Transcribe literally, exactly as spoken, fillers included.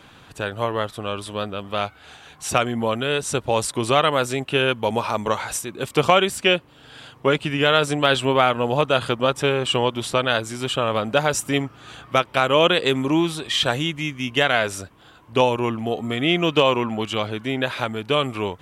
بهترین ها رو براتون آرزومندم و صمیمانه سپاسگزارم از این که با ما همراه هستید. افتخاری است که با یکی دیگر از این مجموعه برنامه‌ها در خدمت شما دوستان عزیز شنونده هستیم و قرار امروز شهیدی دیگر از دارالمؤمنین و دارالمجاهدین همدان رو